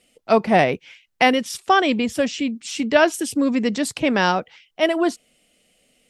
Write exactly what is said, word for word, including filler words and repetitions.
Okay. And it's funny because so she she does this movie that just came out, and it was